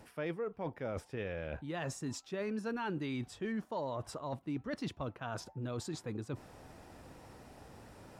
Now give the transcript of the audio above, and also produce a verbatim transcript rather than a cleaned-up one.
favourite podcast here. Yes, it's James and Andy, two fourths of the British podcast No Such Thing as a...